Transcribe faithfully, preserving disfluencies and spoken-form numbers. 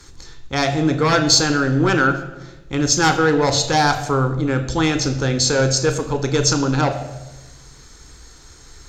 at, in the garden center in winter, and it's not very well staffed for, you know, plants and things, so it's difficult to get someone to help